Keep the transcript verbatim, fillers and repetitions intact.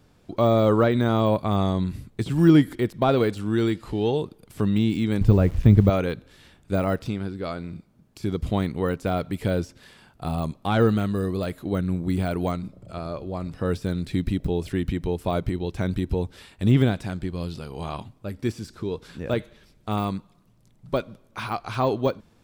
Uh, right now, um, it's really, it's, by the way, it's really cool for me even to like think about it, that our team has gotten to the point where it's at, because um, I remember like when we had one, uh, one person, two people, three people, five people, ten people. And even at ten people, I was like, wow, like this is cool. Yeah. Like, um, but how, how, what,